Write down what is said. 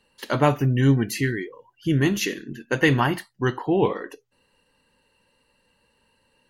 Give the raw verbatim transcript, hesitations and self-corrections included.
about the new material, he mentioned that they might record